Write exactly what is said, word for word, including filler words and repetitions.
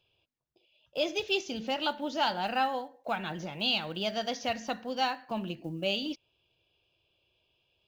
És difícil fer-la posar la raó quan al gener hauria de deixar-se podar com li convé i